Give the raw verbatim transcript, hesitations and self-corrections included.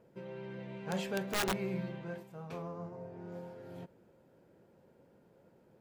aspetta libertà.